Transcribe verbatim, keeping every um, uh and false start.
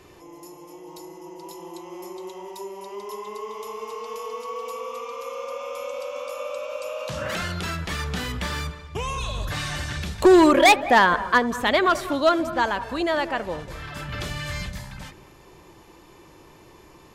Correcte! Encenem els fogons de la cuina de carbó.